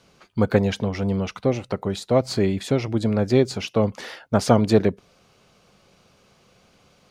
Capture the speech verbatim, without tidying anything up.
Мы, конечно, уже немножко тоже в такой ситуации, и все же будем надеяться, что на самом деле